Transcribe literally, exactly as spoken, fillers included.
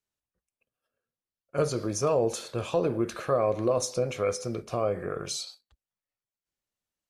As a result, the Hollywood crowd lost interest in the Tigers.